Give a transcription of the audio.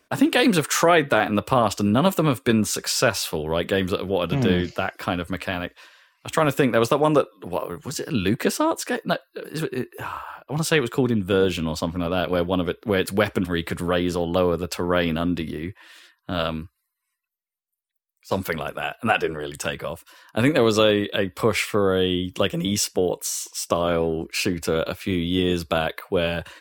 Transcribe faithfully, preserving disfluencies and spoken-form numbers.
I think games have tried that in the past, and none of them have been successful, right? Games that have wanted to mm. do that kind of mechanic. I was trying to think. There was that one that, what, was it a LucasArts game? No, it, it, I want to say it was called Inversion or something like that, where one of it, where its weaponry could raise or lower the terrain under you. Um, something like that. And that didn't really take off. I think there was a, a push for a like an esports style shooter a few years back where